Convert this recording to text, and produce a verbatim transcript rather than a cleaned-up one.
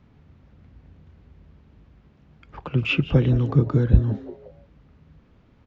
включи полину гагарину